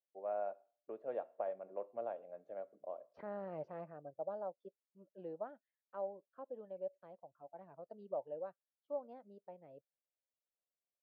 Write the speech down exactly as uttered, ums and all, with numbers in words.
ดูว่ารูทที่เราอยากไปมันลดเมื่อไหร่อย่างนั้นใช่ไหมคุณออยใช่ใช่ค่ะเหมือนกับว่าเราคิดหรือว่าเอาเข้าไปดูในเว็บไซต์ของเขาก็ได้ค่ะเขาจะมีบอกเลยว่าช่วงเนี้ยมีไปไหน